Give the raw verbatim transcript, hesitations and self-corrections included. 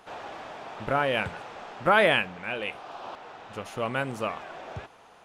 Brian. Brian mellé. Joshua Menza.